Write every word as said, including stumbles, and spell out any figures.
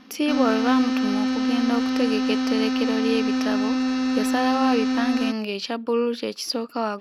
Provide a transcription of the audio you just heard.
Ttiibwa bwe baamutuma okugenda okutegeka etterekero ly'ebitabo, yasalawo abipange ng'ekya bbululu kye kisooka waggulu.